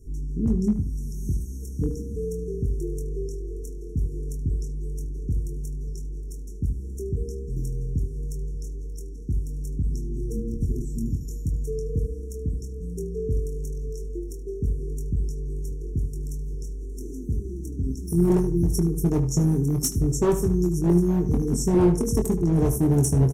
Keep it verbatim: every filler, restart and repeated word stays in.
I'm not reaching for the giant Mexican trophies now. I'm going to show you just a couple of other photos that I've